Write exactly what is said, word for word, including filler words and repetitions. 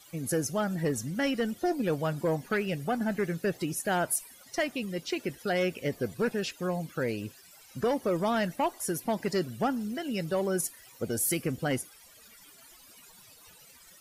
has won his maiden Formula One Grand Prix in one hundred fifty starts, taking the checkered flag at the British Grand Prix. Golfer Ryan Fox has pocketed one million dollars with a second place